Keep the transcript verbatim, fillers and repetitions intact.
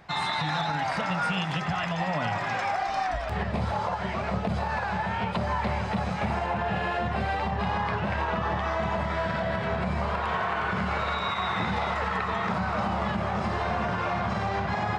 To number seventeen, Ja'Kai Malloy.